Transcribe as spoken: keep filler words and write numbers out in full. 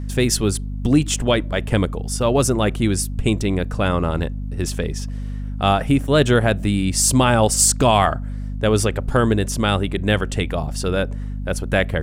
His face was bleached white by chemicals, so it wasn't like he was painting a clown on it, his face. Uh, Heath Ledger had the smile scar. That was like a permanent smile he could never take off, so that that's what that character